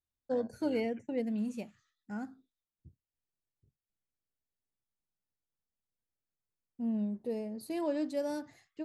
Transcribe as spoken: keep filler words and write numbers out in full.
都特别特别的明显啊。嗯，对，所以我就觉得，就